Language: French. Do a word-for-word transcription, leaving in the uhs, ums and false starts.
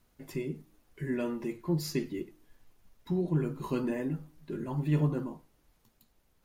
Il a été l'un des conseillers pour le Grenelle de l'environnement.